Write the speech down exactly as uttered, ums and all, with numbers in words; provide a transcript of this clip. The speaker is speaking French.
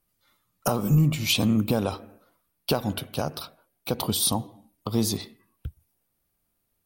Avenue du Chêne Gala, quarante-quatre, quatre cents Rezé